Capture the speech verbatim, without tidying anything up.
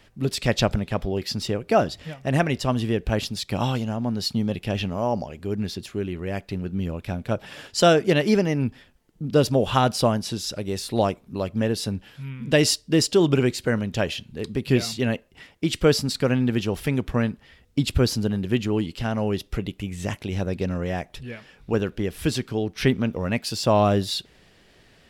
let's catch up in a couple of weeks and see how it goes. Yeah. And how many times have you had patients go, oh, you know, I'm on this new medication. Oh, my goodness, it's really reacting with me, or I can't cope. So, you know, even in those more hard sciences, I guess, like like medicine, mm. they, there's still a bit of experimentation because, yeah. you know, each person's got an individual fingerprint. Each person's an individual. You can't always predict exactly how they're going to react, yeah. whether it be a physical treatment or an exercise.